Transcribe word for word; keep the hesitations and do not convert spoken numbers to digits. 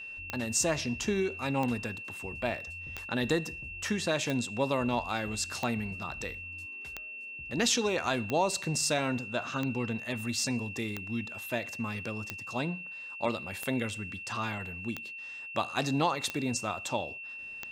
And then session two, I normally did before bed. And I did two sessions whether or not I was climbing that day. Initially, I was concerned that hangboarding every single day would affect my ability to climb, or that my fingers would be tired and weak, but I did not experience that at all.